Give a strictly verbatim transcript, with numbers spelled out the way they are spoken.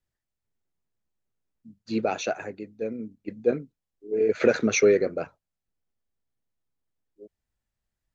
دي بعشقها جدا جدا. وفراخ مشويه جنبها.